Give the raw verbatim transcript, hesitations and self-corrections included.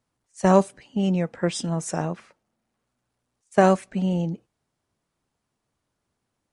Self being your personal self. Self being